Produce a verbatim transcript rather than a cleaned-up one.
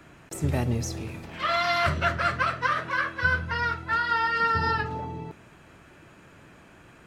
Some bad news for you.